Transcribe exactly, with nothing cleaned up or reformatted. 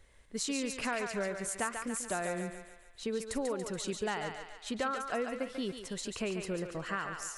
The shoes carried her over stack and stone. She was torn till she bled. She danced over the heath till she came to a little house.